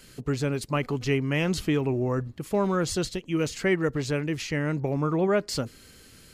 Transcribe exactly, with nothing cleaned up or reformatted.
will present its Michael J. Mansfield Award to former Assistant U S Trade Representative Sharon Bomer-Loretson.